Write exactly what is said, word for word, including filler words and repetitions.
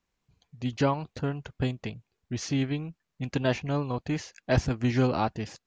De Jong turned to painting, receiving international notice as a visual artist.